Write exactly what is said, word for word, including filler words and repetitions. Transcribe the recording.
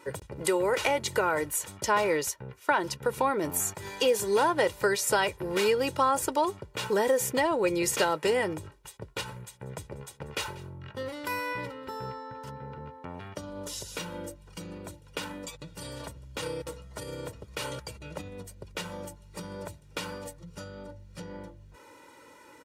door edge guards, tires, front performance. Is love at first sight really possible? Let us know when you stop in.